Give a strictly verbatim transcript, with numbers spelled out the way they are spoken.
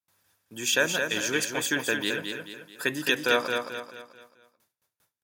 Duchesne est jurisconsulte habile, prédicateur